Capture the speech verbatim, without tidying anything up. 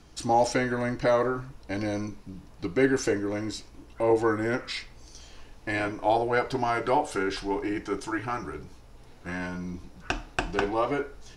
small fingerling powder, and then the bigger fingerlings over an inch, and all the way up to my adult fish will eat the three hundred, and they love it.